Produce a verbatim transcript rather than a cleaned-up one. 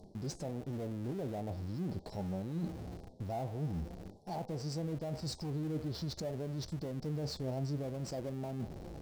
Du bist dann in den Nullerjahren nach Wien gekommen. Warum? Ah, das ist eine ganz skurrile Geschichte, und wenn die Studenten das hören, sie werden sagen, Mann,